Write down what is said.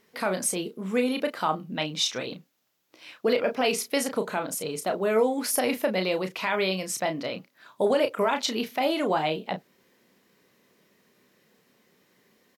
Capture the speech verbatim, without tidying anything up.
currency really become mainstream? Will it replace physical currencies that we're all so familiar with carrying and spending? Or will it gradually fade away and